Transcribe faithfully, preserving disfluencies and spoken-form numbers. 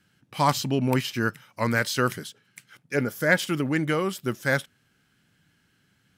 possible moisture on that surface. And the faster the wind goes, the faster